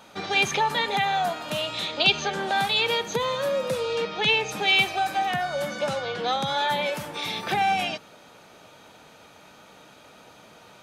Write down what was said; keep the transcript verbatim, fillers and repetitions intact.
Please come and help me. Need somebody to tell me. Please, please, what the hell is going on?